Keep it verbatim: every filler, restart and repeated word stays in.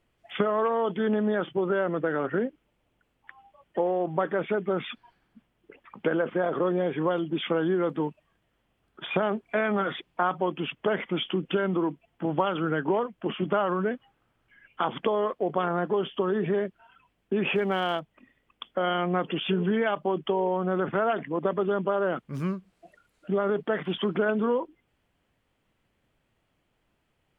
Θεωρώ ότι είναι μια σπουδαία μεταγραφή. Ο Μπακασέτας τελευταία χρόνια έχει βάλει τη σφραγίδα του σαν ένας από τους παίχτες του κέντρου που βάζουν γκολ, που σουτάρουν. Αυτό ο Παναθηναϊκός το είχε, είχε να, να του συμβεί από τον Ελευθεράκη όταν παίζανε παρέα. Mm-hmm. Δηλαδή παίχτες του κέντρου